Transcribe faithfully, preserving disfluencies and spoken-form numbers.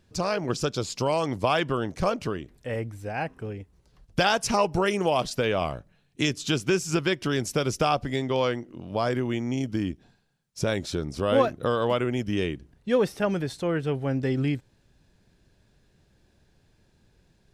Time we're such a strong, vibrant country. Exactly. That's how brainwashed they are. It's just this is a victory instead of stopping and going, why do we need the sanctions, right? Or, or why do we need the aid? You always tell me the stories of when they leave